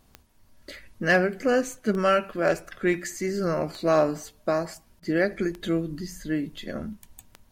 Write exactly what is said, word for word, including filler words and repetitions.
Nevertheless, the Mark West Creek seasonal flows pass directly through this region.